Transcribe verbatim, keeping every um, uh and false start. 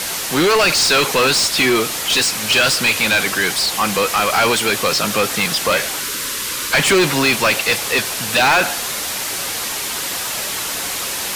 We were like so close to just just making it out of groups on both. I, I was really close on both teams, but I truly believe like if if that